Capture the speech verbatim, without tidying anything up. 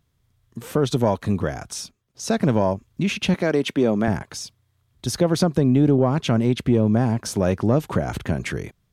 First of all, congrats. Second of all, you should check out H B O Max. Discover something new to watch on H B O Max like Lovecraft Country.